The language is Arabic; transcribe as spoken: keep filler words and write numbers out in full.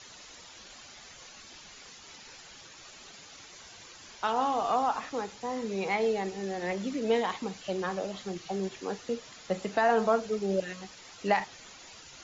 اه اه احمد فهمي، اي انا انا أنا جه في دماغي احمد حلمي، قاعده اقول احمد حلمي مش ممثل، بس فعلا برضو. لا.